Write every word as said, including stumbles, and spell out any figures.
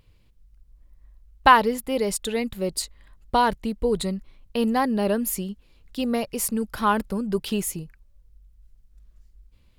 Paris ਦੇ restaurant ਵਿੱਚ ਭਾਰਤੀ ਭੋਜਨ ਇੰਨਾ ਨਰਮ ਸੀ ਕੀ ਮੈਂ ਇਸ ਨੂੰ ਖਾਣ ਤੋਂ ਦੁਖੀ ਸੀ।